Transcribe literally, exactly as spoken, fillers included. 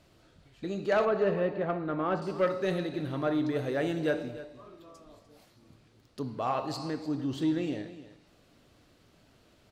लेकिन क्या वजह है कि हम नमाज भी पढ़ते हैं लेकिन हमारी बेहयाई नहीं जाती? तो बात इसमें कोई दूसरी नहीं है,